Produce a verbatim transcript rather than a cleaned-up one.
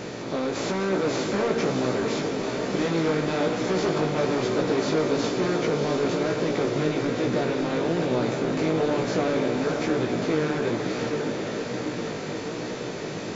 uh, serve as spiritual mothers. Many are not physical mothers, but they serve as spiritual mothers, and I think of many who did that in my own life, who came alongside and nurtured and cared and